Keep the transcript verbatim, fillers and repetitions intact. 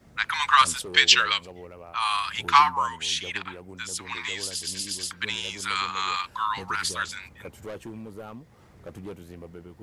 I come across this picture of uh, Hikaru Shida. This is one of these Japanese uh, girl wrestlers. And, and